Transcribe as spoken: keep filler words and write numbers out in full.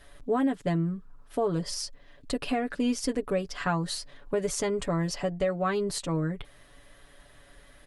One of them, Pholus, took Heracles to the great house where the centaurs had their wine stored.